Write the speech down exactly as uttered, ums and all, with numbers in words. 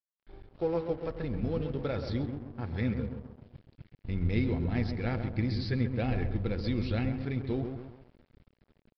coloca o patrimônio do Brasil à venda. Em meio à mais grave crise sanitária que o Brasil já enfrentou,